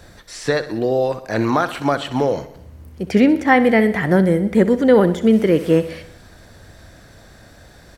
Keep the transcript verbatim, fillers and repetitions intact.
set law, and much, much more. 드림타임이라는 단어는 대부분의 원주민들에게